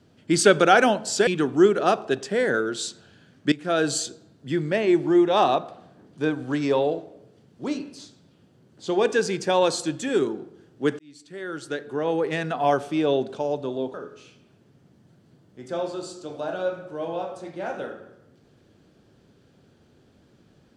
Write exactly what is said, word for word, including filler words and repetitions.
He said, but I don't say to root up the tares, because you may root up the real weeds. So what does he tell us to do with these tares that grow in our field called the local church? He tells us to let them grow up together.